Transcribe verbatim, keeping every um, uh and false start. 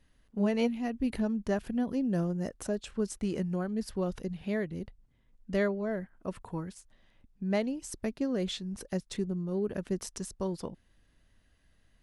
When it had become definitely known that such was the enormous wealth inherited, there were, of course, many speculations as to the mode of its disposal.